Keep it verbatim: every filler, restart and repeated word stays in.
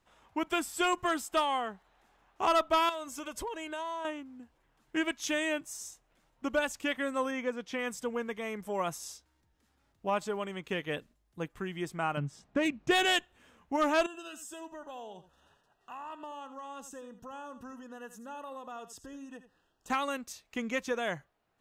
with the superstar out of bounds to the twenty-nine. We have a chance. The best kicker in the league has a chance to win the game for us. Watch, they won't even kick it like previous Maddens. They did it! We're headed to the Super Bowl. Amon-Ra Saint Brown proving that it's not all about speed. Talent can get you there.